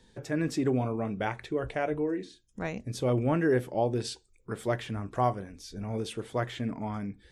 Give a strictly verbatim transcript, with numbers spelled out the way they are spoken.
a tendency to want to run back to our categories. Right. And so I wonder if all this reflection on providence and all this reflection on